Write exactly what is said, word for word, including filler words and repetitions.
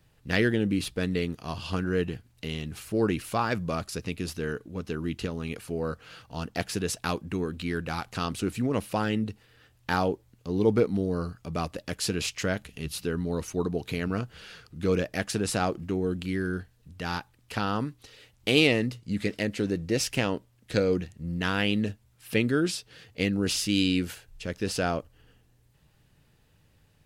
Now you're going to be spending one hundred forty-five bucks, I think is their what they're retailing it for on exodus outdoor gear dot com. So if you want to find out a little bit more about the Exodus Trek, it's their more affordable camera, go to exodus outdoor gear dot com and you can enter the discount code nine fingers and receive, check this out,